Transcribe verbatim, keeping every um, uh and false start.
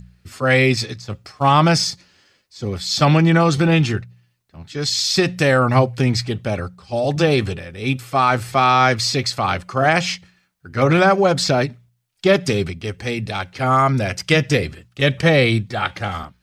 phrase. It's a promise. So if someone you know has been injured, don't just sit there and hope things get better. Call David at eight five five, six five, crash or go to that website, get david get paid dot com. That's get david get paid dot com.